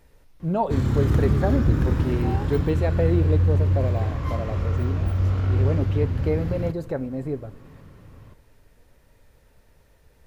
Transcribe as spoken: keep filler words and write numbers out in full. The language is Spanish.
No, y pues precisamente porque yo empecé a pedirle cosas para la, para la cocina. Y dije, bueno, ¿qué, qué venden ellos que a mí me sirva?